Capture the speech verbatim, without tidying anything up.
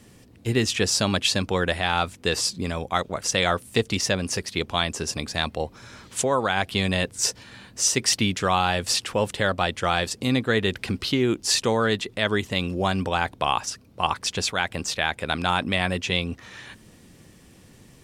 It is just so much simpler to have this, you know, our, say our fifty-seven sixty appliance as an example. Four rack units, sixty drives, twelve terabyte drives, integrated compute, storage, everything, one black box, box, just rack and stack it. I'm not managing